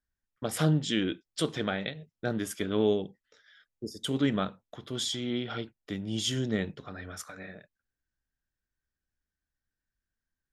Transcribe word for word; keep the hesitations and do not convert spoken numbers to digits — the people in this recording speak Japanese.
まあ、さんじゅうちょっと手前なんですけど、ですねちょうど今、今年入ってにじゅうねんとかなりますかね。